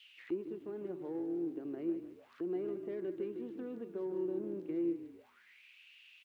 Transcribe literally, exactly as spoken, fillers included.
Jesus, when they hold the maid, the male tear the teachers through the golden gate.